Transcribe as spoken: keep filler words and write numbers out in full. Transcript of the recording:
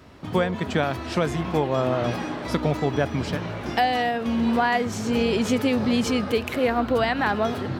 Poème que tu as choisi pour euh, ce concours Beate Mouchel? euh, Moi, j'ai, j'étais obligée d'écrire un poème avant,